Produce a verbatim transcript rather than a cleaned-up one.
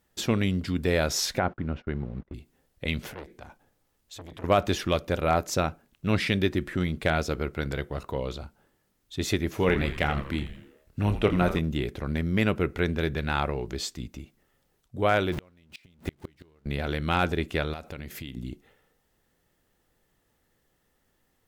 sono in Giudea scappino sui monti, e in fretta. Se vi trovate sulla terrazza, non scendete più in casa per prendere qualcosa. Se siete fuori nei campi, non tornate indietro, nemmeno per prendere denaro o vestiti. Guai alle donne incinte in quei giorni, alle madri che allattano i figli.